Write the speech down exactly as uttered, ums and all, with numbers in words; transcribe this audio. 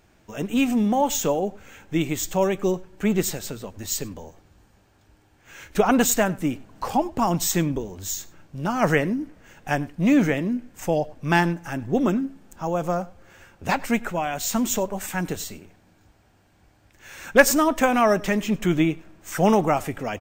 and even more so, the historical predecessors of this symbol. To understand the compound symbols Naren and Nuren for man and woman, however, that requires some sort of fantasy. Let's now turn our attention to the phonographic writing.